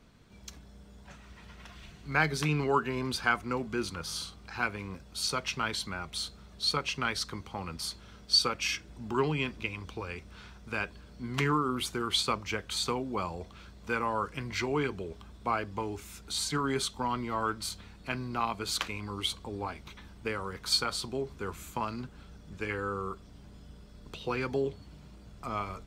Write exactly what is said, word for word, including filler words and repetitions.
Magazine Wargames have no business having such nice maps, such nice components, such brilliant gameplay that mirrors their subject so well, that are enjoyable by both serious grognards and novice gamers alike. They are accessible, they're fun, they're playable, uh,